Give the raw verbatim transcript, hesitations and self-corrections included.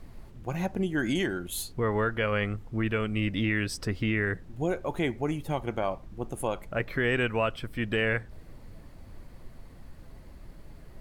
What happened to your ears? Where we're going, we don't need ears to hear. What? Okay, what are you talking about? What the fuck? I created Watch If You Dare.